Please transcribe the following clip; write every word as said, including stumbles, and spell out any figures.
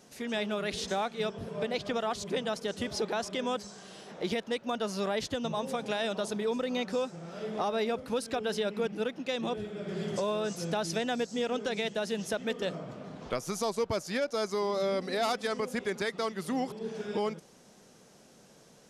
Ich fühle mich eigentlich noch recht stark. Ich hab, bin echt überrascht gewesen, dass der Typ so Gas gegeben hat. Ich hätte nicht gemeint, dass er so reinstimmt am Anfang gleich und dass er mich umbringen kann. Aber ich habe gewusst gehabt, dass ich einen guten Rücken gegeben habe und dass, wenn er mit mir runtergeht, dass ich in der Mitte. Das ist auch so passiert. Also ähm, er hat ja im Prinzip den Takedown gesucht und